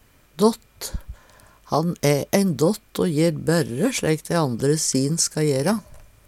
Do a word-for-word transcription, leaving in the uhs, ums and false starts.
dott. Han er en dott og gjer børre slik de andre sin skal gjøre.